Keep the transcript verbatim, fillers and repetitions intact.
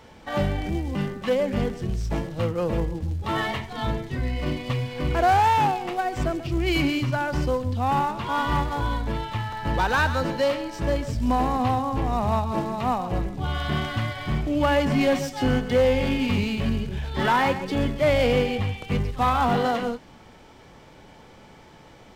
Their heads in sorrow. Why some trees? Oh, why some trees are so tall, while others they stay small. Why is yesterday like today? It follows.